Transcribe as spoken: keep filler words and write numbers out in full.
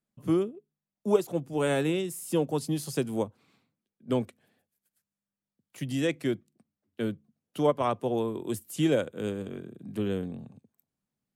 un peu où est-ce qu'on pourrait aller si on continue sur cette voie. Donc, tu disais que euh, toi, par rapport au, au style euh, de,